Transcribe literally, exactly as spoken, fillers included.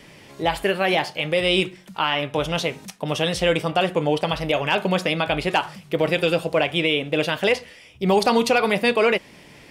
Las tres rayas, en vez de ir a, pues no sé, como suelen ser horizontales, pues me gusta más en diagonal, como esta misma camiseta, que por cierto os dejo por aquí de, de Los Ángeles. Y me gusta mucho la combinación de colores.